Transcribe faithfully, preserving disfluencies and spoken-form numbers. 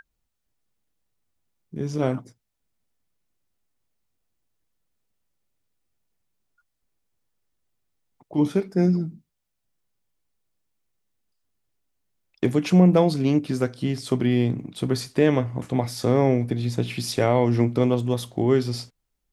Exato. Com certeza. Eu vou te mandar uns links daqui sobre, sobre esse tema, automação, inteligência artificial, juntando as duas coisas.